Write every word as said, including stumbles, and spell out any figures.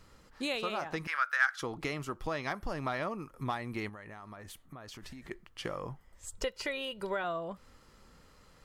Yeah, so yeah. I'm not yeah. thinking about the actual games we're playing. I'm playing my own mind game right now, my my Stratego. Stratego.